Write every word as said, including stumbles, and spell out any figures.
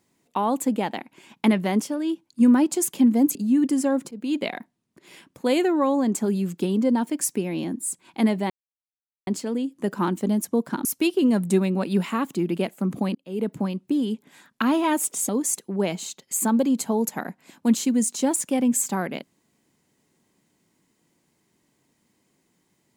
all together, and eventually you might just convince you deserve to be there. Play the role until you've gained enough experience, and eventually the confidence will come. Speaking of doing what you have to to get from point A to point B, I asked most wished somebody told her when she was just getting started.